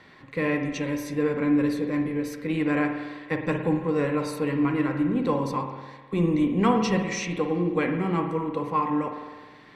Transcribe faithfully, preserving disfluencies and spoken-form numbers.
che dice che si deve prendere i suoi tempi per scrivere e per concludere la storia in maniera dignitosa, quindi non c'è riuscito, comunque non ha voluto farlo